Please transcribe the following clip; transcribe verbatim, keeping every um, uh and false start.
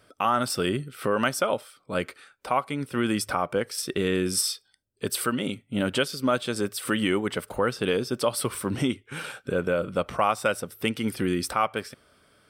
honestly, for myself. Like, talking through these topics is, it's for me, you know, just as much as it's for you, which of course it is, it's also for me. The the the process of thinking through these topics,